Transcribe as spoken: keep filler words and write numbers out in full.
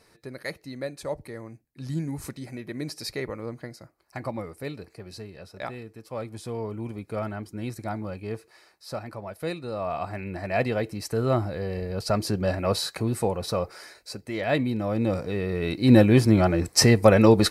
den rigtige mand til opgaven lige nu, fordi han i det mindste skaber noget omkring sig. Han kommer jo i feltet, kan vi se. Altså, ja. det, det tror jeg ikke, vi så Ludovic gøre nærmest den eneste gang mod A G F. Så han kommer i feltet, og, og han, han er de rigtige steder, øh, og samtidig med, at han også kan udfordre. Så, så det er i mine øjne øh, en af løsningerne til, hvordan O B